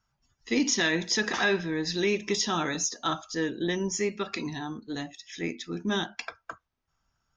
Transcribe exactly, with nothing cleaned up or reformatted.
Vito took over as lead guitarist after Lindsey Buckingham left Fleetwood Mac.